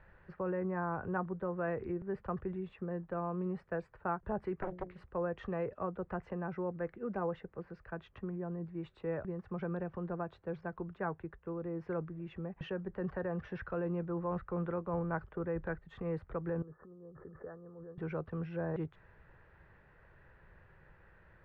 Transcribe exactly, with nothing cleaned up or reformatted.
Pozwolenia na budowę i wystąpiliśmy do Ministerstwa Pracy i Polityki Społecznej o dotację na żłobek i udało się pozyskać trzy miliony dwieście, więc możemy refundować też zakup działki, który zrobiliśmy, żeby ten teren przy szkole nie był wąską drogą, na której praktycznie jest problem z minięcym się, a nie mówiąc już o tym, że dzieci